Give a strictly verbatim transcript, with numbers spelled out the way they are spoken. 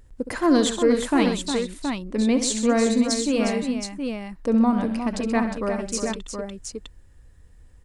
The colours grew faint, the mist rose into the air, the monarch had evaporated.